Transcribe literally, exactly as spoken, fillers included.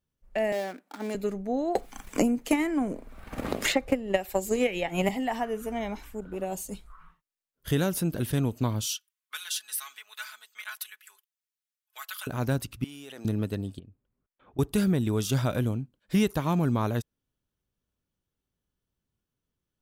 آه عم يضربوه يمكن بشكل فظيع، يعني لهلا هذا الزلمة محفور براسي. خلال سنة ألفين واثناشر بلش النظام بمداهمة مئات البيوت واعتقل أعداد كبيرة من المدنيين، والتهمة اللي وجهها إلهم هي التعامل مع العصابات